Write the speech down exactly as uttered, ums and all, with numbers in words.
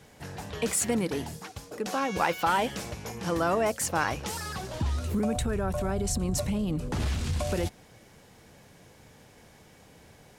Xfinity. Goodbye, Wi-Fi. Hello, X-Fi. Rheumatoid arthritis means pain, but it